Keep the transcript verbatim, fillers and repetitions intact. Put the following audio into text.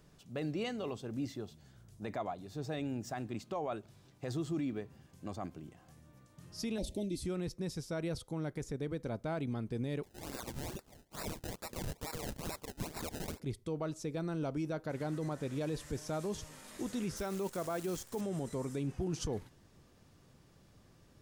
vendiendo los servicios de caballos. Eso es en San Cristóbal. Jesús Uribe nos amplía. Sin las condiciones necesarias con las que se debe tratar y mantener Cristóbal se ganan la vida cargando materiales pesados, utilizando caballos como motor de impulso.